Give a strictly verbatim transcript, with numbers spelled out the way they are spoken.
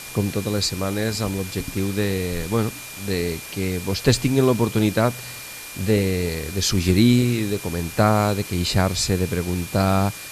com totes les setmanes, amb l'objectiu de, bueno, de que vostès tinguin l'oportunitat de, de suggerir, de comentar, de queixar-se, de preguntar,